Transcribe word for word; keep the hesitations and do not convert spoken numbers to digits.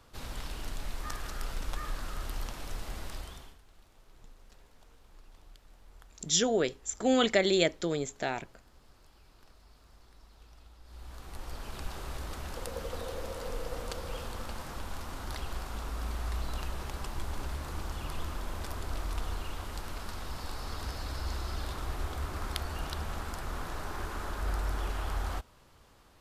джой сколько лет тони старк?